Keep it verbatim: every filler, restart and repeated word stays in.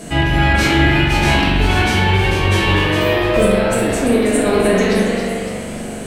Здравствуйте, меня зовут Надежда.